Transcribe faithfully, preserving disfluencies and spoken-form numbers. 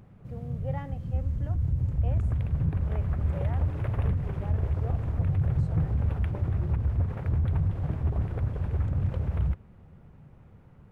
que un gran ejemplo es recuperarme y cuidarme yo como persona.